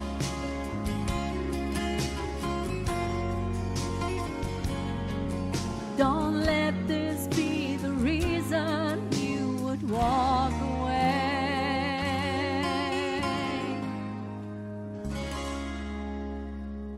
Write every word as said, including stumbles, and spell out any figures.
Don't let this be the reason you would walk